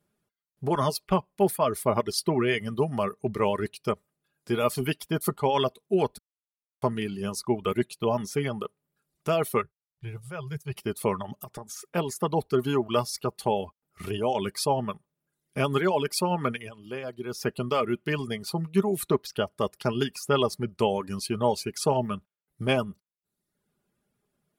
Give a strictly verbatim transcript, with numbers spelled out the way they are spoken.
Både hans pappa och farfar hade stora egendomar och bra rykte. Det är därför viktigt för Karl att åt familjens goda rykte och anseende. Därför blir det väldigt viktigt för honom att hans äldsta dotter Viola ska ta realexamen. En realexamen är en lägre sekundärutbildning som grovt uppskattat kan likställas med dagens gymnasieexamen, men